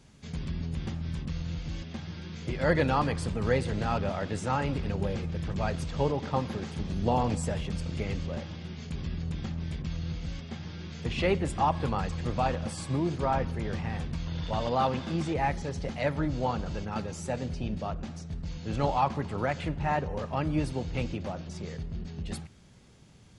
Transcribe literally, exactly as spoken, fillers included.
The ergonomics of the Razer Naga are designed in a way that provides total comfort through long sessions of gameplay. The shape is optimized to provide a smooth ride for your hand, while allowing easy access to every one of the Naga's seventeen buttons. There's no awkward direction pad or unusable pinky buttons here. Just